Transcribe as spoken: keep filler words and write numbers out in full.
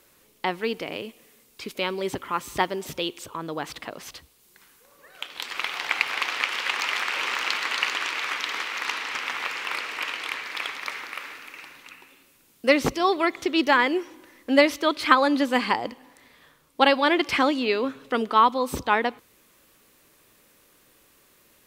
every day to families across seven states on the West Coast. There's still work to be done, and there's still challenges ahead. What I wanted to tell you from Gobble's startup